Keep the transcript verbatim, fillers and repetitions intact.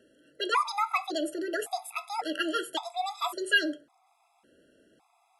But there will be no confidence to do those things until and unless the agreement has been signed.